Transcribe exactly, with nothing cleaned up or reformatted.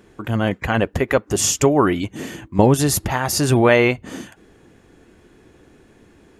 we're going to kind of pick up the story. Moses passes away.